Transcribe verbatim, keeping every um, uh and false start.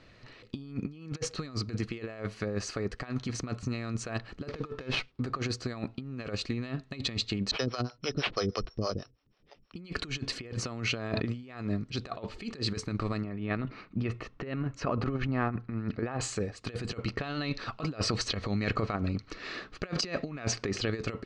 i nie inwestują zbyt wiele w swoje tkanki wzmacniające, dlatego też wykorzystują inne rośliny, najczęściej drzewa, jako swoje podpory. I niektórzy twierdzą, że liany, że ta obfitość występowania lian jest tym, co odróżnia lasy strefy tropikalnej od lasów strefy umiarkowanej. Wprawdzie u nas w tej strefie, trop-